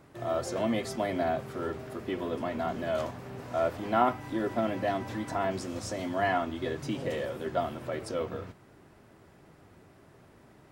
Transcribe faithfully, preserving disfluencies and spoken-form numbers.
Uh, so let me explain that for, for people that might not know. Uh, if you knock your opponent down three times in the same round, you get a T K O. They're done. The fight's over.